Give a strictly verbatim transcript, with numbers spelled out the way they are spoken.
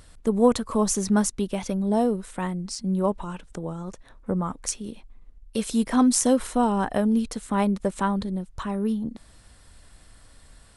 "The watercourses must be getting low, friend, in your part of the world," remarks he, "if ye come so far only to find the fountain of Pirene."